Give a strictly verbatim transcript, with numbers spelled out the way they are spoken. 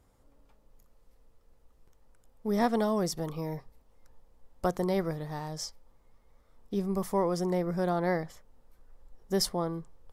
We haven't always been here, but the neighborhood has. Even before it was a neighborhood on Earth. This one